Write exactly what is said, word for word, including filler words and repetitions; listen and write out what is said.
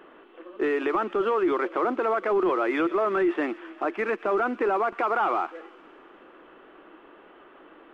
eh, levanto yo, digo, restaurante La Vaca Aurora, y de otro lado me dicen, aquí restaurante La Vaca Brava.